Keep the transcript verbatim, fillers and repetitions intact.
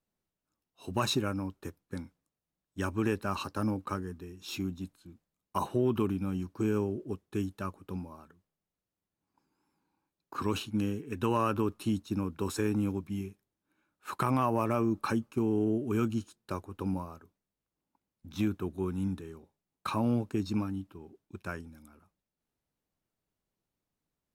帆柱のてっぺん、破れた旗の陰で終日、アホウドリの行方を追っていたこともある。黒ひげエドワード・ティーチの土星に怯え、深が笑う海峡を泳ぎ切ったこともある。十と五人でよ、棺桶島にと歌いながら。